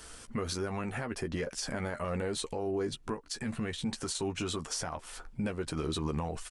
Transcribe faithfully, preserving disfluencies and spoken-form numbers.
Most of them were inhabited yet, and their owners always brought information to the soldiers of the South, never to those of the North.